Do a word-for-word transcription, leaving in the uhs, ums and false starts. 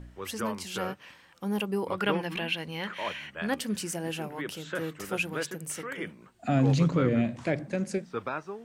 przyznać, że one robią ogromne wrażenie. Na czym ci zależało, kiedy tworzyłeś ten cykl? A, dziękuję. Tak, ten cykl